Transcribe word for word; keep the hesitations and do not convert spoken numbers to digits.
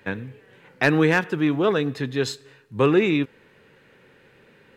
And we have to be willing to just believe